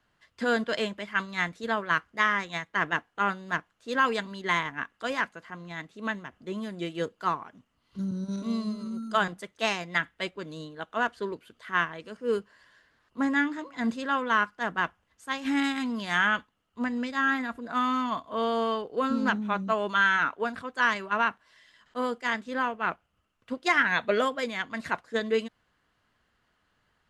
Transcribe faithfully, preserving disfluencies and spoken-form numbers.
เทิร์นตัวเองไปทำงานที่เรารักได้ไงแต่แบบตอนแบบที่เรายังมีแรงอ่ะก็อยากจะทำงานที่มันแบบได้เงินเยอะๆก่อนอือืมก่อนมจะแก่หนักไปกว่านี้แล้วก็แบบสรุปสุดท้ายก็คือมานั่งทำงานที่เรารักแต่แบบไส้แห้งเงี้ยมันไม่ได้นะคุณอ้อเอออ้วนอืแบบพอโตมมาอ้วนเข้าใจว่าแบบเออการที่เราแบบทุกอย่างอ่ะบนโลกใบเนี้ยมันขับเคลื่อนด้วย